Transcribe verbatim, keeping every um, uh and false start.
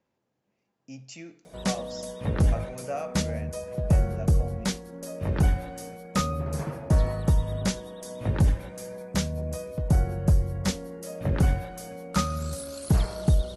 Etude House, Pagoda Brand, and Lancome.